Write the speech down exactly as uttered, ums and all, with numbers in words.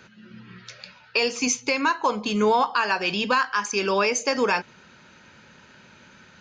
El sistema continuó a la deriva hacia el oeste durante